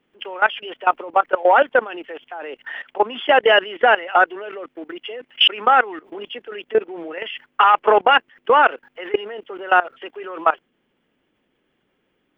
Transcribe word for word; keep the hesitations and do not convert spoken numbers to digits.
într-un oraș este aprobată o altă manifestare. Comisia de avizare a adunărilor publice, primarul municipiului Târgu Mureș, a aprobat doar evenimentul de la Secuilor Mari.